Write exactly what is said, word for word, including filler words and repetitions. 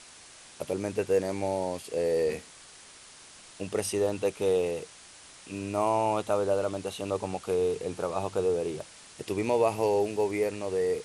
Actualmente tenemos eh, un presidente que no está verdaderamente haciendo como que el trabajo que debería. Estuvimos bajo un gobierno de